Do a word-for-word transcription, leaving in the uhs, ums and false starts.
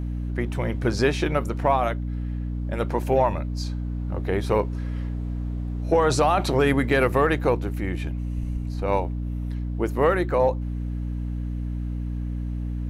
between position of the product and the performance. Okay, so horizontally we get a vertical diffusion. So with vertical,